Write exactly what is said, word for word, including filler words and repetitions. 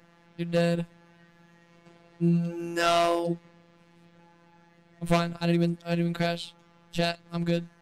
You dead? No. I'm fine. I didn't even I didn't even crash. Chat, I'm good.